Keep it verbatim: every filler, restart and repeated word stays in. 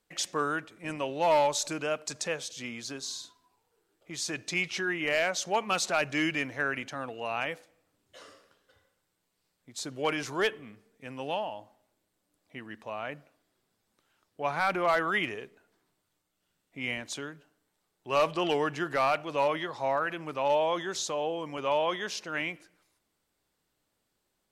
expert in the law stood up to test Jesus. He said, "Teacher," he asked, "what must I do to inherit eternal life?" He said, "What is written in the law?" He replied. "Well, how do I read it?" He answered, "Love the Lord your God with all your heart and with all your soul and with all your strength,